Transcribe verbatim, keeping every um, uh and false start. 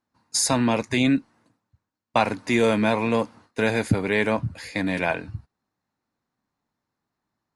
San Martín, Partido de Merlo, tres de febrero, Gral.